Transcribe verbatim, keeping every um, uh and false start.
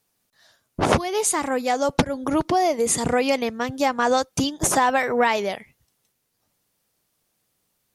Fue desarrollado por un grupo de desarrollo alemán llamado Team Saber Rider.